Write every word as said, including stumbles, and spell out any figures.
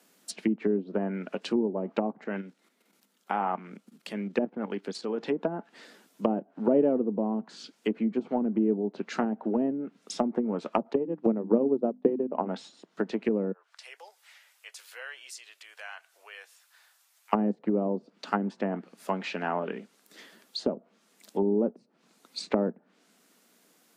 features, then a tool like Doctrine um, can definitely facilitate that. But right out of the box, if you just want to be able to track when something was updated, when a row was updated on a particular table, it's very easy to do that with MySQL's timestamp functionality. So let's start